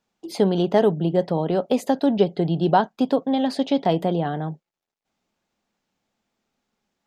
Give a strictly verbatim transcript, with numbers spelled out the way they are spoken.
Il servizio militare obbligatorio è stato oggetto di dibattito nella società italiana.